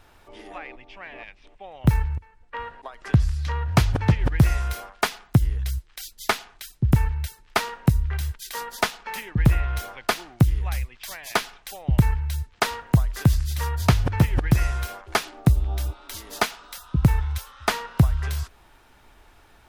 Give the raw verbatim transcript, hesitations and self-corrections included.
Slightly transformed. Like this. Here it is. Yeah. Here it is. The groove yeah. Slightly transformed. Like this. Here it is.